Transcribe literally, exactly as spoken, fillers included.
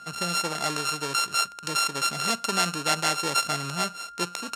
ممکنه شما آلرژی داشته باشن. حتی من دیدم بعضی از خانم‌ها به توت